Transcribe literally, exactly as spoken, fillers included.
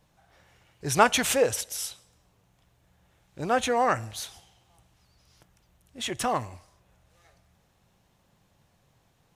is not your fists, it's not your arms, it's your tongue.